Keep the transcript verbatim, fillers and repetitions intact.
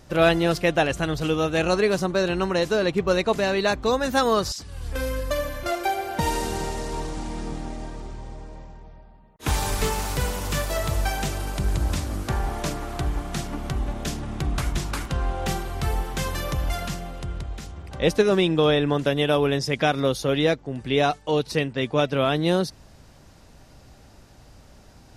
Cuatro años, ¿qué tal están? Un saludo de Rodrigo San Pedro en nombre de todo el equipo de COPE Ávila. ¡Comenzamos! Este domingo el montañero abulense Carlos Soria cumplía ochenta y cuatro años.